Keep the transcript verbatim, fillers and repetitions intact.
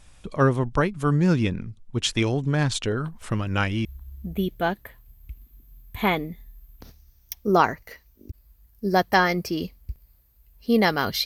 are of a bright vermilion, which the old master, from a naive Deepak, pen, lark, Lata auntie, Hina Maushi.